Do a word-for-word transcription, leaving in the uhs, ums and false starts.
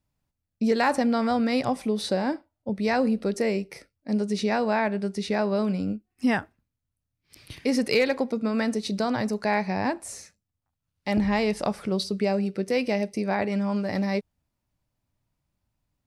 je laat hem dan wel mee aflossen op jouw hypotheek. En dat is jouw waarde, dat is jouw woning. Ja. Is het eerlijk op het moment dat je dan uit elkaar gaat en hij heeft afgelost op jouw hypotheek, jij hebt die waarde in handen en hij